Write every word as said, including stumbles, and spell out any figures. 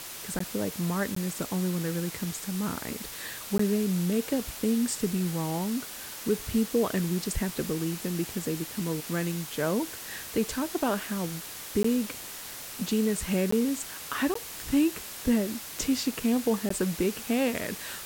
because I feel like Martin is the only one that really comes to mind, where they make up things to be wrong with people and we just have to believe them because they become a running joke. They talk about how big Gina's head is. I don't think that Tisha Campbell has a big head.